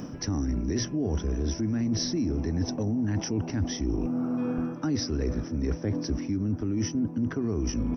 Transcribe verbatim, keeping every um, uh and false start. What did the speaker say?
time, this water has remained sealed in its own natural capsule, isolated from the effects of human pollution and corrosion.